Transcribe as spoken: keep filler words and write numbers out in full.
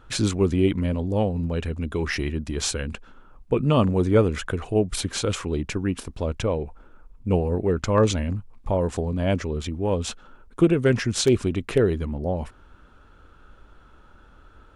cases where the ape-man alone might have negotiated the ascent, but none where the others could hope successfully to reach the plateau, nor where Tarzan, powerful and agile as he was, could have ventured safely to carry them aloft.